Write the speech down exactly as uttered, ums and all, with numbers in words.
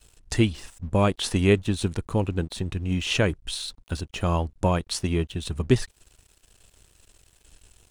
teeth bites the edges of the continents into new shapes as a child bites the edges of a biscuit.